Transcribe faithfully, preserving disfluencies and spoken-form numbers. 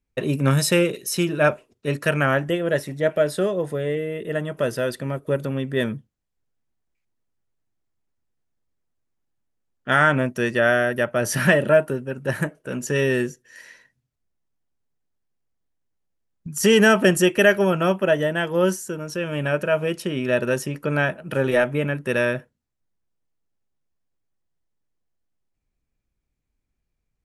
Y no sé si la, el carnaval de Brasil ya pasó o fue el año pasado, es que no me acuerdo muy bien. Ah, no, entonces ya, ya pasó de rato, es verdad. Entonces, sí, no, pensé que era como no, por allá en agosto, no sé, me vino otra fecha y la verdad sí, con la realidad bien alterada.